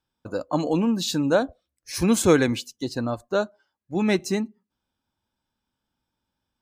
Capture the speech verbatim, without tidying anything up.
Ama onun dışında şunu söylemiştik geçen hafta. Bu metin